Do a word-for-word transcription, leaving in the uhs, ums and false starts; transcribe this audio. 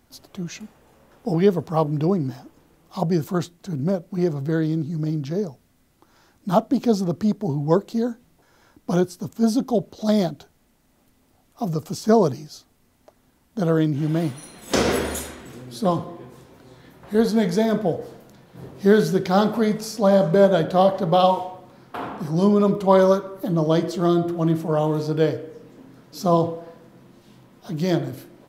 institution. Well, we have a problem doing that. I'll be the first to admit we have a very inhumane jail. Not because of the people who work here, but it's the physical plant of the facilities that are inhumane. So, here's an example. Here's the concrete slab bed I talked about, the aluminum toilet, and the lights are on twenty-four hours a day. So, again, if